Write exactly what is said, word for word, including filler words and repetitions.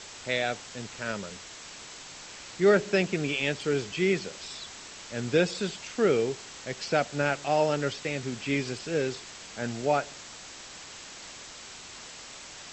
have in common? You are thinking the answer is Jesus. And this is true, except not all understand who Jesus is and what